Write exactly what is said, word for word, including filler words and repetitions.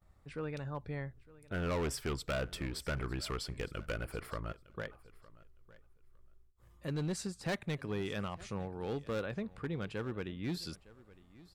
is really going to help here. And it always feels bad to spend a resource and get no benefit from it. Right. And then this is technically an optional rule, but I think pretty much everybody uses